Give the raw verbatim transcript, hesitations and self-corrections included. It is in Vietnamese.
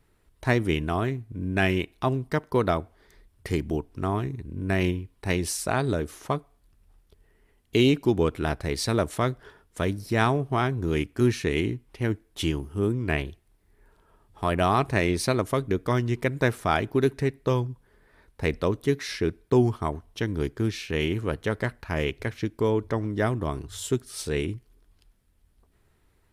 Thay vì nói, này ông cấp cô độc, thì Bụt nói, này thầy Xá Lợi Phất. Ý của Bụt là thầy Xá Lợi Phất phải giáo hóa người cư sĩ theo chiều hướng này. Hồi đó, thầy Xá Lợi Phất được coi như cánh tay phải của Đức Thế Tôn. Thầy tổ chức sự tu học cho người cư sĩ và cho các thầy, các sư cô trong giáo đoàn xuất sĩ.